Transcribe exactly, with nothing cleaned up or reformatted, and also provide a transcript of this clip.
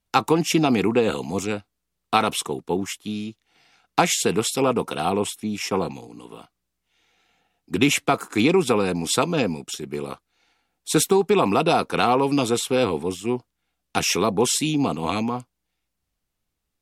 a končinami Rudého moře, arabskou pouští, až se dostala do království Šalamounova. Když pak k Jeruzalému samému přibyla, sestoupila mladá královna ze svého vozu a šla bosýma nohama